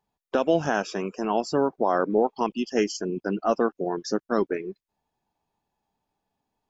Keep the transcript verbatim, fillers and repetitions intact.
Double hashing can also require more computation than other forms of probing.